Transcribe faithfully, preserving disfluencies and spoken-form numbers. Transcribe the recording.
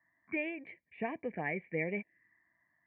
Stage. Shopify's there to